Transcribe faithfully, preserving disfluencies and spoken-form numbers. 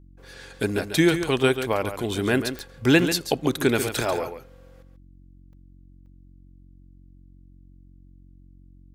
Een natuurproduct waar de consument blind op moet kunnen vertrouwen.